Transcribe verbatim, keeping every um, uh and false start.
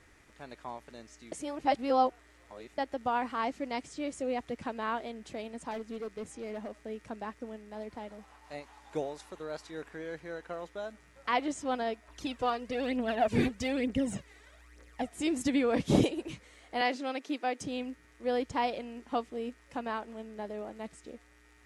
What kind of confidence do you... Sealand Fest, we will set the bar high for next year, so we have to come out and train as hard as we did this year to hopefully come back and win another title. Any goals for the rest of your career here at Carlsbad? I just want to keep on doing whatever I'm doing because it seems to be working. And I just want to keep our team really tight and hopefully come out and win another one next year.